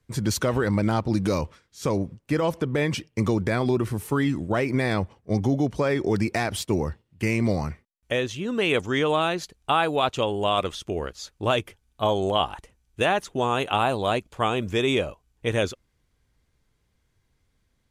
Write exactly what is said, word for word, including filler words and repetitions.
to discover in Monopoly Go. So get off the bench and go download it for free right now on Google Play or the App Store. Game on. As you may have realized, I watch a lot of sports, like a lot. That's why I like Prime Video. It has